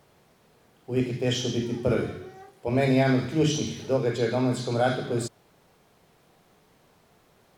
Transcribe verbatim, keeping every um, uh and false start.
Uvijek je teško biti prvi. Po meni, jedan od ključnih događaja u Domovinskom ratu koji